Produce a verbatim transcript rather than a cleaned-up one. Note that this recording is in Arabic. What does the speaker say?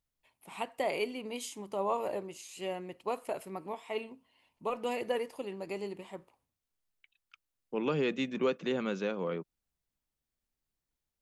فحتى اللي مش متو... مش متوفق في مجموع حلو برضه هيقدر يدخل المجال اللي بيحبه. والله هي دي دلوقتي ليها مزايا وعيوب.